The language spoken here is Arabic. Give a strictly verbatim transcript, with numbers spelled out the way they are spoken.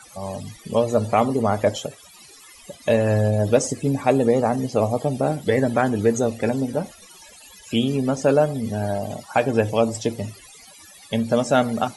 اه معظم تعاملي مع كاتشب. آه بس في محل بعيد عني صراحة بقى، بعيدا بقى عن البيتزا والكلام من ده، في مثلا آه حاجة زي فرايد تشيكن. انت مثلا